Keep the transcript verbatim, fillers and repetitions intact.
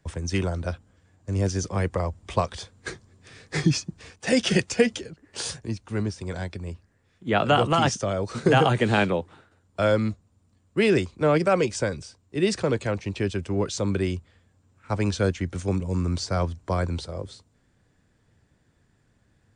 in Zoolander, and he has his eyebrow plucked. Take it, take it. And he's grimacing in agony. Yeah, that, that, I, style. that I can handle. Um, really? No, that makes sense. It is kind of counterintuitive to watch somebody having surgery performed on themselves by themselves.